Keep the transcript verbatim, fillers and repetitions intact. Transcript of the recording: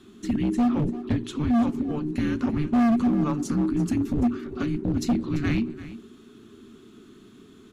治理之後，越採越活嘅塔利班抗議政權政府係無恥距離。